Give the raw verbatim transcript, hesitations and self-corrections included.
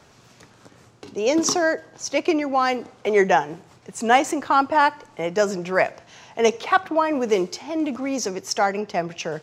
the insert, stick in your wine, and you're done. It's nice and compact, and it doesn't drip. And it kept wine within ten degrees of its starting temperature